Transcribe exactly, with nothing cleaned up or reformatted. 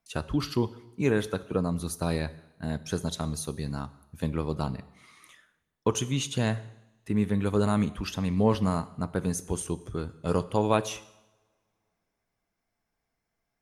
tłuszczu i reszta, która nam zostaje, przeznaczamy sobie na węglowodany. Oczywiście tymi węglowodanami i tłuszczami można na pewien sposób rotować